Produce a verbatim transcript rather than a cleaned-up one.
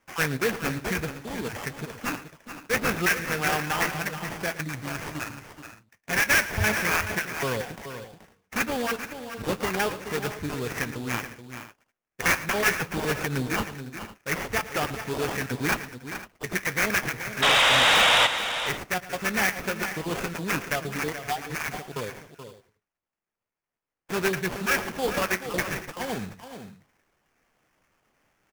bring wisdom to the foolish and to the foolish. This is written around nine hundred seventy B C. And at that time in the world, people were looking out for the foolish and the weak. They ignored the foolish and the weak. They stepped on the foolish and the weak. They took advantage of the foolish and the weak. They stepped on the necks of the foolish and the weak. That was the old ancient word. So there's this merciful loving open home.